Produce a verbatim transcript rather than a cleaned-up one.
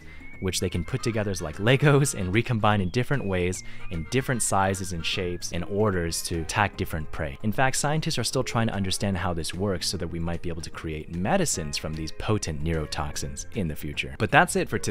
which they can put together like Legos and recombine in different ways, in different sizes and shapes, and orders to attack different prey. In fact, scientists are still trying to understand how this works so that we might be able to create medicines from these potent neurotoxins in the future. But that's it for today.